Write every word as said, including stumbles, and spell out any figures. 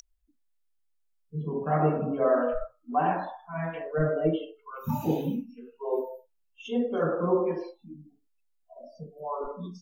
This will probably be our last time in Revelation for a couple weeks, as we'll shift our focus to uh, some more East